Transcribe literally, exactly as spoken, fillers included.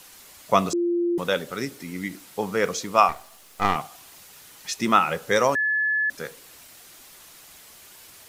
quando si fanno modelli predittivi, ovvero si va a stimare per ogni